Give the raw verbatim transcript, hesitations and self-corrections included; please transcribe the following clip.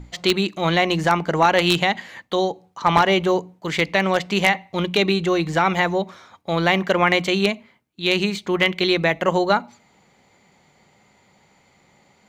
TV online exam करवा रही है, तो हमारे जो कुरुक्षेत्र यूनिवर्सिटी है उनके भी जो एग्ज़ाम है वो ऑनलाइन करवाने चाहिए। यही स्टूडेंट के लिए बेटर होगा।